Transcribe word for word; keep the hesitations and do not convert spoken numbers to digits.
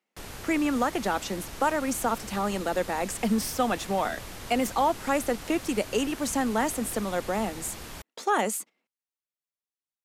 premium luggage options, buttery soft Italian leather bags, and so much more. And is all priced at fifty to eighty percent less than similar brands. Plus,